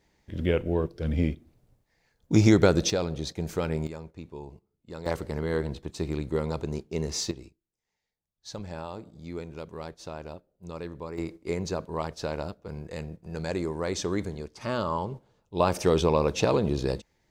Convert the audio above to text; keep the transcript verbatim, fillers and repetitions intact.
could get work than he. We hear about the challenges confronting young people, young African Americans, particularly growing up in the inner city. Somehow you ended up right side up. Not everybody ends up right side up, and, and no matter your race or even your town, life throws a lot of challenges at you.